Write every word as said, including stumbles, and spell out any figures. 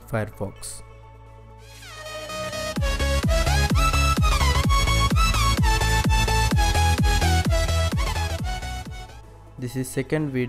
Firefox. This is second video